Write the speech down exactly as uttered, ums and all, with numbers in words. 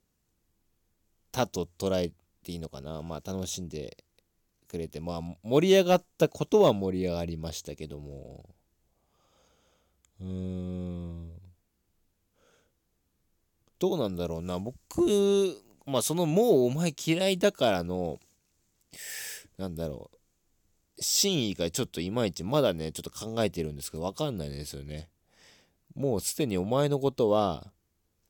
たと捉えていいのかな。まあ楽しんでくれて、まあ盛り上がったことは盛り上がりましたけども、うーんどうなんだろうな。僕まあそのもうお前嫌いだからのなんだろう真意がちょっといまいちまだねちょっと考えてるんですけど、わかんないんですよね。もうすでにお前のことは